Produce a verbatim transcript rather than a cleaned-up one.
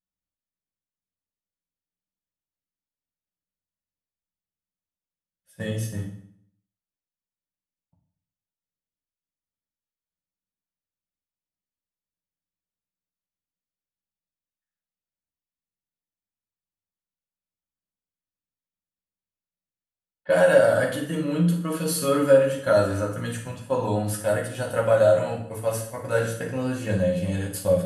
Sim, sim. Cara, aqui tem muito professor velho de casa, exatamente como tu falou, uns caras que já trabalharam, eu faço faculdade de tecnologia, né, engenharia de software.